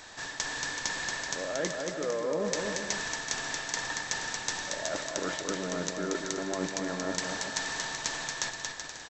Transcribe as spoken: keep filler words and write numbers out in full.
I go. Yeah, of course we're going to do it on one camera.